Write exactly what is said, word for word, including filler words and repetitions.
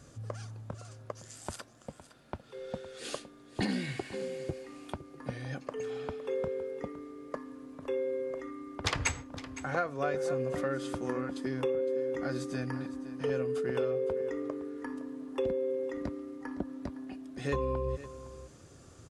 I have lights on the first floor too. I just didn't hit them for y'all. Hidden.